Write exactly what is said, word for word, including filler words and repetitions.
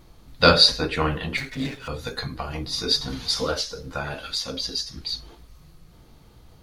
Thus, the joint entropy of the combined system is less than that of subsystems.